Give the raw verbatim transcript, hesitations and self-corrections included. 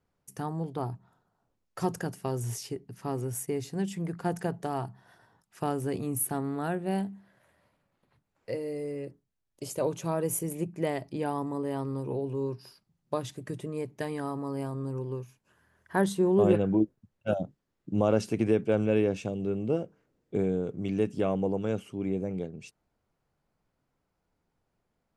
İstanbul'da kat kat fazlası, fazlası yaşanır. Çünkü kat kat daha fazla insan var ve eee, işte o çaresizlikle yağmalayanlar olur. Başka kötü niyetten yağmalayanlar olur. Her şey olur ya. Aynen bu ha, Maraş'taki depremler yaşandığında e, millet yağmalamaya Suriye'den gelmişti.